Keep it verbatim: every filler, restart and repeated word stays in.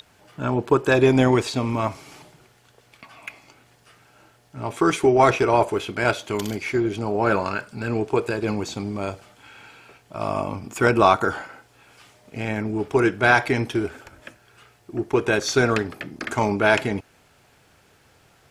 Now we'll put that in there with some, uh, now first we'll wash it off with some acetone, make sure there's no oil on it, and then we'll put that in with some uh, uh, thread locker, and we'll put it back into, we'll put that centering cone back in.